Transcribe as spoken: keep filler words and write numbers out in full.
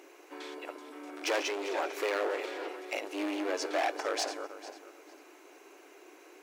you know, judging you unfairly and view you as a bad person.